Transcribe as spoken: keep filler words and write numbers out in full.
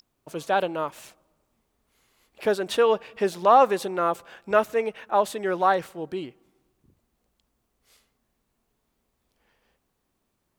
Is that enough? Because until his love is enough, nothing else in your life will be.